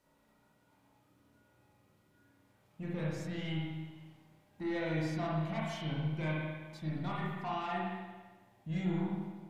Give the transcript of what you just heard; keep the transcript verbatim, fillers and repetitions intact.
You can see there is some caption that to notify you